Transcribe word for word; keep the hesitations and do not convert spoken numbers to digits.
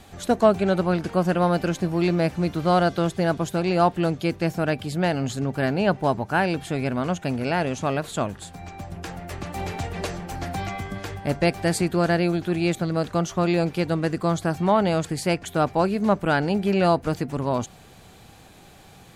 Στο κόκκινο το πολιτικό θερμόμετρο στη Βουλή με αιχμή του δώρατος στην αποστολή όπλων και τεθωρακισμένων στην Ουκρανία που αποκάλυψε ο Γερμανός καγκελάριος Όλαφ Σόλτς. Επέκταση του ωραρίου λειτουργίας των δημοτικών σχολείων και των παιδικών σταθμών έως τις έξι το απόγευμα προανήγγειλε ο Πρωθυπουργός.